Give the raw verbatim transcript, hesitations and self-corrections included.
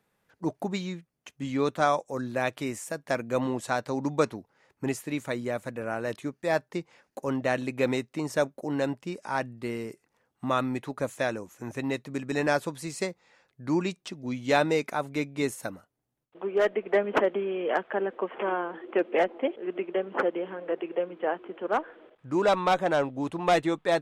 Dhukkubi biyyoota ollaa keessatti argamuu isaa ta'uu dubbatu. Ministirii Fayyaa Federaalaa Itiyoophiyaatti qondaalli gameettiin sabquunnamtii aadde Maammituu Kaffaaloo Finfinneetti bilbilaan haasofsiise. Duulichi guyyaa meeqaaf geggeessama? Guyyaa digdamii sadii akka lakkoofsa Itiyoophiyaatti digdamii sadii hanga digdamii ja'aatti tura. Duula ammaa kanaan guutummaa Itiyoophiyaatti